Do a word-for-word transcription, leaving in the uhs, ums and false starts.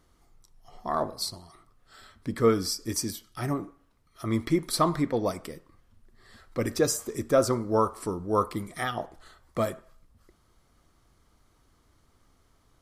Horrible song. Because it's his, I don't, I mean, people, some people like it. But it just, it doesn't work for working out. But